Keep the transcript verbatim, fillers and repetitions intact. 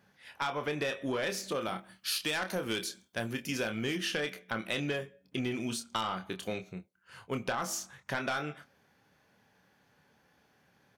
Aber wenn der U S-Dollar stärker wird, dann wird dieser Milkshake am Ende in den U S A getrunken. Und das kann dann